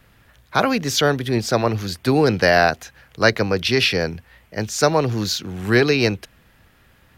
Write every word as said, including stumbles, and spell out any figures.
How do we discern between someone who's doing that like a magician and someone who's really in